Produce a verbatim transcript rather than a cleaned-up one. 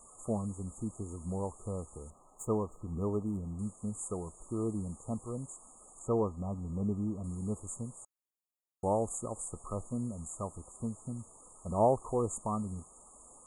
forms and features of moral character, so of humility and meekness, so of purity and temperance, so of magnanimity and munificence, all self-suppression and self-extinction, and all corresponding